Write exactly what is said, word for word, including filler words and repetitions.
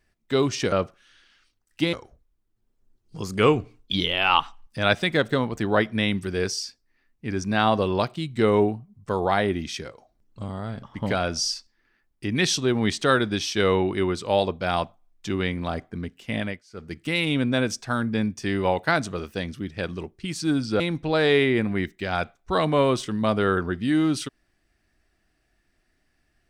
Go show. Game. Let's go. Yeah. And I think I've come up with the right name for this. It is now the Lucky Go Variety Show. All right. Because initially when we started this show, it was all about doing like the mechanics of the game, and then it's turned into all kinds of other things. We've had little pieces of gameplay, and we've got promos from other and reviews from